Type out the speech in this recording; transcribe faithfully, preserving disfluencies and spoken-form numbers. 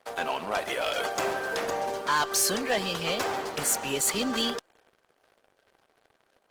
and on radio. आप सुन रहे हैं एस बी एस हिंदी।